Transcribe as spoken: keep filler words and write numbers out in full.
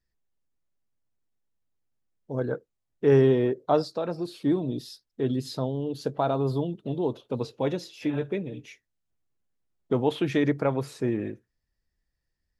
Olha, é, as histórias dos filmes, eles são separadas um, um do outro, então você pode assistir independente. Eu vou sugerir para você